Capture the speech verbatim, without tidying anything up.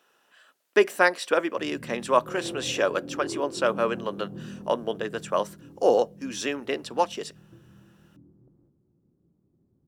Big thanks to everybody who came to our Christmas show at twenty-one Soho in London on Monday the twelfth, or who zoomed in to watch it.